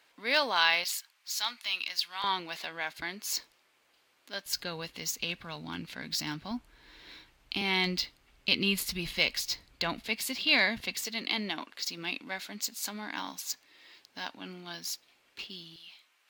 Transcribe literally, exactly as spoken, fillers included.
realize something is wrong with a reference. Let's go with this April one, for example. And it needs to be fixed. Don't fix it here. Fix it in EndNote because you might reference it somewhere else. That one was P.